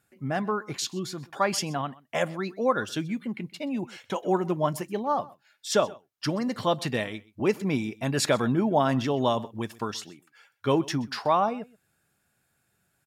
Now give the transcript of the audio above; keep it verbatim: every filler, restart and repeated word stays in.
member exclusive pricing on every order, so you can continue to order the ones that you love. So join the club today with me and discover new wines you'll love with First Leaf. Go to try